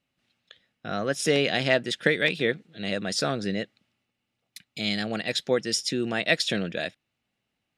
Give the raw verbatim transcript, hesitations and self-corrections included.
Uh, let's say I have this crate right here, and I have my songs in it, and I want to export this to my external drive.